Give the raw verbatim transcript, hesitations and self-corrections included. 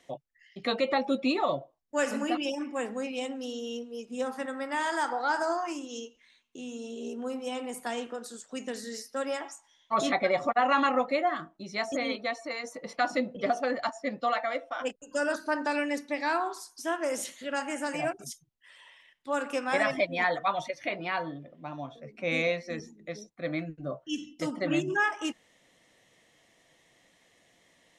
¿Y qué qué tal tu tío? Pues muy Cuéntame. bien, pues muy bien. Mi, mi tío fenomenal, abogado y, y muy bien, está ahí con sus juicios y sus historias. O Y sea, que dejó la rama rockera y ya se, y ya se, se- se asen- ya se asentó la cabeza. me quitó los pantalones pegados, ¿sabes? Gracias a Dios, porque Era madre mía. genial, vamos, es genial, vamos, es Sí, que es, sí, es, sí, sí. es tremendo, Y es tu tremendo. prima, y